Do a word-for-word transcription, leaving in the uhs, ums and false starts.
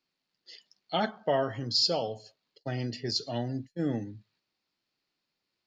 Akbar himself planned his own tomb.